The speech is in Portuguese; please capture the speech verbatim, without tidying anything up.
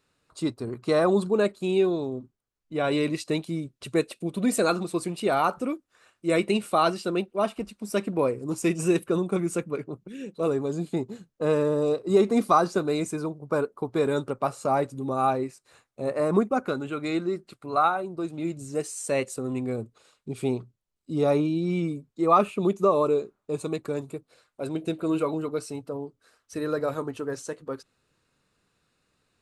Teeter, que é uns bonequinhos. E aí eles têm que. Tipo, é tipo, tudo encenado como se fosse um teatro. E aí tem fases também. Eu acho que é tipo um Sackboy. Eu não sei dizer, porque eu nunca vi o Sackboy. Falei, mas enfim. É, e aí tem fases também, vocês vão cooper- cooperando pra passar e tudo mais. É, é muito bacana. Eu joguei ele, tipo, lá em dois mil e dezessete, se eu não me engano. Enfim. E aí, eu acho muito da hora essa mecânica. Faz muito tempo que eu não jogo um jogo assim, então seria legal realmente jogar esse Sackboy.